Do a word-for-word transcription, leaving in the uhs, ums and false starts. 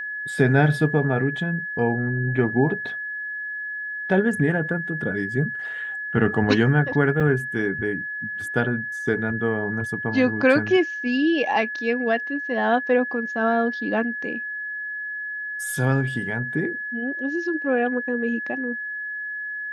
cenar sopa Maruchan o un yogurt. Tal vez ni era tanto tradición, pero como yo me acuerdo este, de estar cenando una sopa Yo creo Maruchan. que sí, aquí en Guate se daba, pero con sábado gigante. Sábado gigante. Ujú, ese es un programa acá mexicano.